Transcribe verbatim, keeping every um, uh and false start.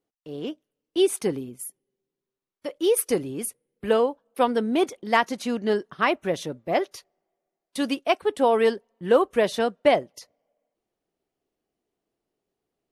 A. Easterlies. The easterlies blow from the mid-latitudinal high-pressure belt to the equatorial low-pressure belt.